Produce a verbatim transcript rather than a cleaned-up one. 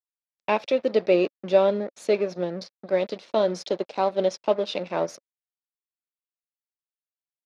After the debate, John Sigismund granted funds to the Calvinist publishing house.